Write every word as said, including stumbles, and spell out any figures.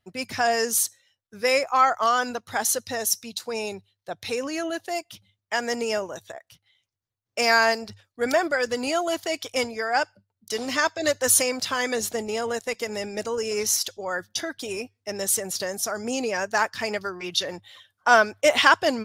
because they are on the precipice between the Paleolithic and the Neolithic. And remember, the Neolithic in Europe didn't happen at the same time as the Neolithic in the Middle East or Turkey, in this instance, Armenia, that kind of a region. Um, it happened